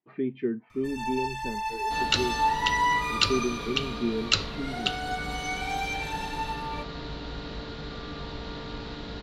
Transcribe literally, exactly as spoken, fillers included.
featured through Game Center integration, including in-game achievements.